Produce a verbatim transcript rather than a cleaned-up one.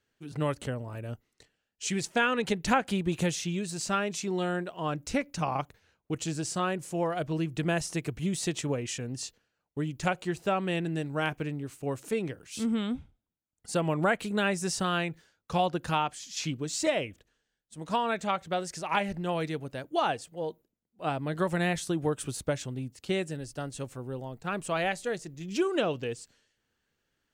it was North Carolina. She was found in Kentucky because she used a sign she learned on TikTok, which is a sign for, I believe, domestic abuse situations, where you tuck your thumb in and then wrap it in your four fingers. Mm-hmm. Someone recognized the sign, called the cops. She was saved. So McCall and I talked about this because I had no idea what that was. Well, uh, my girlfriend Ashley works with special needs kids and has done so for a real long time. So I asked her, I said, did you know this?